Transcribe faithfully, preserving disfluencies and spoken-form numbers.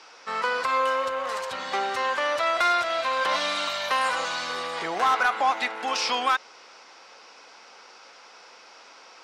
Eu abro a porta e puxo a